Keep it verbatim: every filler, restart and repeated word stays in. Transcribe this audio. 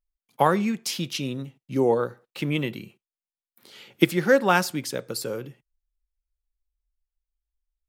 Are you teaching your community? If you heard last week's episode,